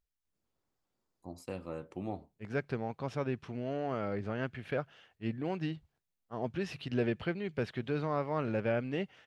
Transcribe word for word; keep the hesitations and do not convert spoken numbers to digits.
Cancer euh, poumon. Exactement, cancer des poumons, euh, ils n'ont rien pu faire. Et ils l'ont dit. Hein, en plus, c'est qu'ils l'avaient prévenu parce que deux ans avant, elle l'avait amené